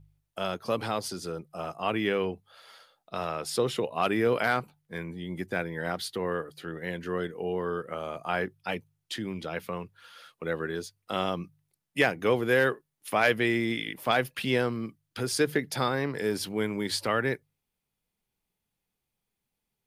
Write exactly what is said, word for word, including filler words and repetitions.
Uh, Clubhouse is an uh, audio, uh, social audio app, and you can get that in your app store through Android or uh, i iTunes, iPhone, whatever it is. Um, yeah, go over there. five p.m. Pacific time is when we start it.